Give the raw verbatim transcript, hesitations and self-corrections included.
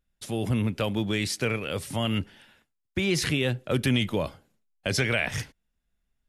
Volgende met Thabo Bester van P S G Outeniqua. Is ek reg?